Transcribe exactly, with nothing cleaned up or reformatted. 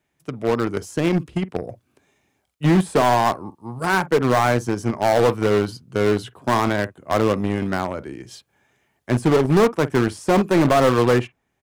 the border, the same people, you saw rapid rises in all of those those chronic autoimmune maladies. And so it looked like there was something about our relation.